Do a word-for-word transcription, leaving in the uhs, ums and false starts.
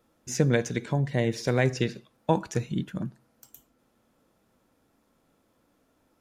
Similar to the concave stellated octahedron.